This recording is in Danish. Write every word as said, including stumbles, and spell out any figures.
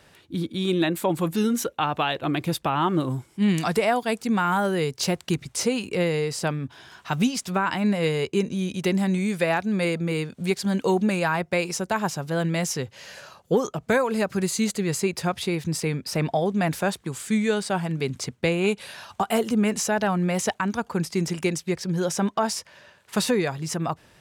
i, i en eller anden form for vidensarbejde, og man kan spare med. Mm, og det er jo rigtig meget uh, ChatGPT, uh, som har vist vejen uh, ind i, i den her nye verden med, med virksomheden OpenAI bag, så der har så været en masse rod og bøvl her på det sidste. Vi har set topchefen Sam, Sam Altman først blev fyret, så han vendt tilbage, og alt imens så er der jo en masse andre kunstig intelligensvirksomheder, som også forsøger ligesom at